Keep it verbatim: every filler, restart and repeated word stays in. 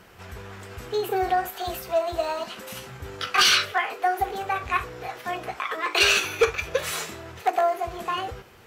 These noodles taste really good. For those of you that got, for, the, for those of you guys